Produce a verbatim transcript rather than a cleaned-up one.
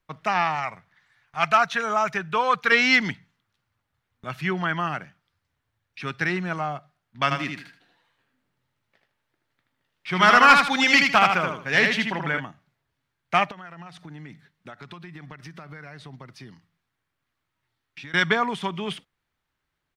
Tar a dat celelalte două treimi la fiul mai mare și o treime la bandit. Și a mai rămas cu nimic tatăl, că de aici e problema. Tatăl a mai rămas cu nimic. Dacă tot e de împărțit averea, hai să o împărțim. Și rebelul s-a dus